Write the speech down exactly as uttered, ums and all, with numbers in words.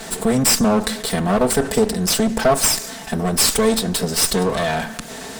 Green smoke came out of the pit in three puffs and went straight into the still air.